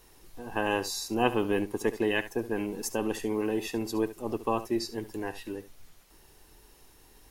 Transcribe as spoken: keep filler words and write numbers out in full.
has never been particularly active in establishing relations with other parties internationally.